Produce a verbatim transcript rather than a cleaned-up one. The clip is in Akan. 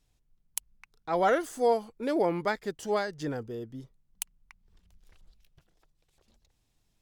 Awarefoɔ ne wɔn ba ketewa gyina baabi.